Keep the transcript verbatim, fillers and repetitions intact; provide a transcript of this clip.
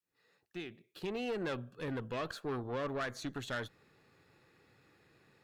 Dude, Kenny and the and the Bucks were worldwide superstars.